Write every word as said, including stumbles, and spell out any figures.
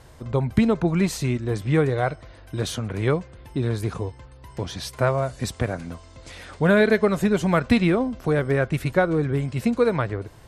Don Pino Puglisi les vio llegar, les sonrió y les dijo: os estaba esperando. Una vez reconocido su martirio, fue beatificado el veinticinco de mayo